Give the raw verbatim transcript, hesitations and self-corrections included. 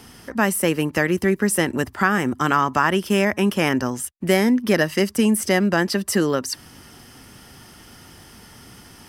by saving thirty-three percent with Prime on all body care and candles. Then get a fifteen stem bunch of tulips